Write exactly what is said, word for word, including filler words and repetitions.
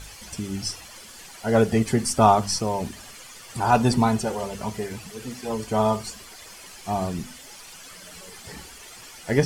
teams. I got a day trade stocks, so I had this mindset where like, okay, working sales jobs. Um,